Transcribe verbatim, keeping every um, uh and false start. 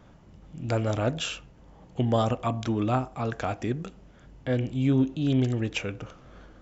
Danaraj, Umar Abdullah Al Khatib and EU Yee Ming Richard.